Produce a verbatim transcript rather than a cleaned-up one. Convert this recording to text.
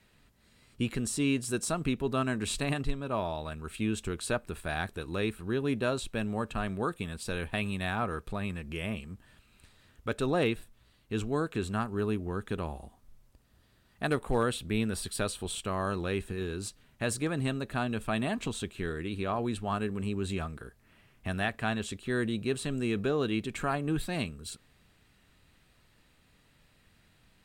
He concedes that some people don't understand him at all and refuse to accept the fact that Leif really does spend more time working instead of hanging out or playing a game. But to Leif, his work is not really work at all. And of course, being the successful star Leif is, has given him the kind of financial security he always wanted when he was younger. And that kind of security gives him the ability to try new things.